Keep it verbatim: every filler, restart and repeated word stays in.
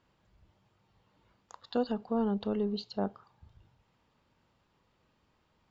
кто такой анатолий вистяк